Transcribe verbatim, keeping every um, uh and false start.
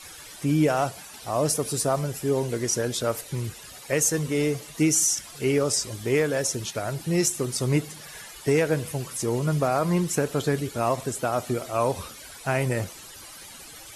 die ja aus der Zusammenführung der Gesellschaften S N G, D I S, E O S und W L S entstanden ist und somit deren Funktionen wahrnimmt. Selbstverständlich braucht es dafür auch eine